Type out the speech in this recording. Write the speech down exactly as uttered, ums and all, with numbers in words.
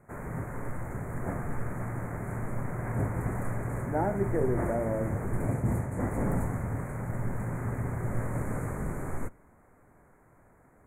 Nerede kelebekler var?